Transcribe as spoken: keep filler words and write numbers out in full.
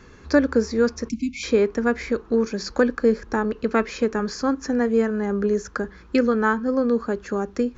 Столько звезд, это вообще, это вообще ужас, сколько их там, и вообще там солнце, наверное, близко, и луна, на луну хочу, а ты?